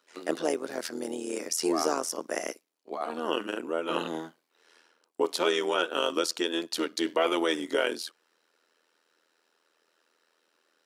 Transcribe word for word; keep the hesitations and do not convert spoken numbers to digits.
mm-hmm. and played with her for many years. He wow. was also back. Wow. Right on, man. Right on. Mm-hmm. Well, tell you what, uh, let's get into it, dude. By the way, you guys,